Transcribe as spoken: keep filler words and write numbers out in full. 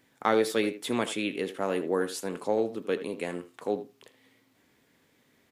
Obviously, too much heat is probably worse than cold, but again, cold